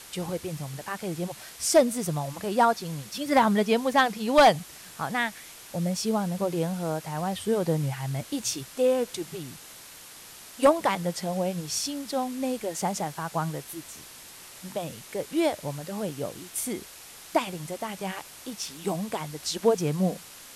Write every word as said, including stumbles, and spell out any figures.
就会变成我们的 Podcast 节目，甚至什么，我们可以邀请你亲自来我们的节目上提问。好，那我们希望能够联合台湾所有的女孩们一起 Dare to be， 勇敢的成为你心中那个闪闪发光的自己。每个月我们都会有一次带领着大家一起勇敢的直播节目，